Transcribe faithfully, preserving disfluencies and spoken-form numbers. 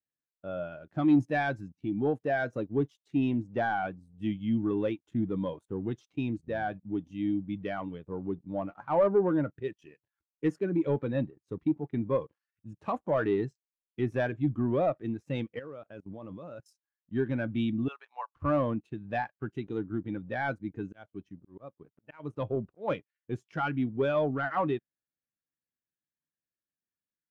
uh, Cummings dads? Is it Team Wolf dads? Like, which team's dads do you relate to the most, or which team's dad would you be down with, or would want? However, we're going to pitch it. It's going to be open ended, so people can vote. The tough part is, is that if you grew up in the same era as one of us, you're going to be a little bit more prone to that particular grouping of dads because that's what you grew up with. But that was the whole point, is to try to be well-rounded.